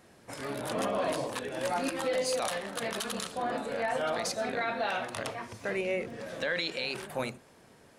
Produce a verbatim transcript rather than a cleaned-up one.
Stop. Basically, thirty-eight. thirty-eight point